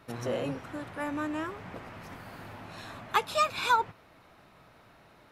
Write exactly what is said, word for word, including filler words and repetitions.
to include Grandma now? I can't help